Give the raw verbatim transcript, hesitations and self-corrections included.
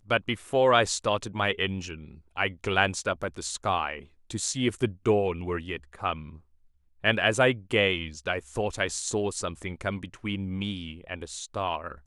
But before I started my engine, I glanced up at the sky to see if the dawn were yet come. And as I gazed, I thought I saw something come between me and a star.